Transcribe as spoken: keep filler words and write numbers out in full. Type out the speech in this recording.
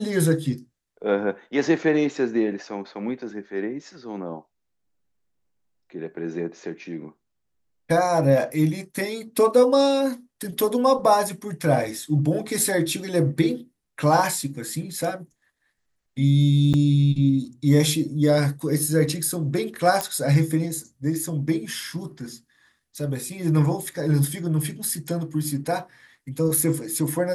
Liso aqui. Uhum. E as referências dele são, são muitas referências ou não? Que ele apresenta esse artigo. Cara, ele tem toda uma tem toda uma base por trás. O bom é que esse artigo ele é bem clássico, assim, sabe? E, e, acho- e a- esses artigos são bem clássicos, as referências deles são bem enxutas, sabe assim? Eles não vão ficar, eles não ficam, não ficam citando por citar. Então, se eu, se eu for na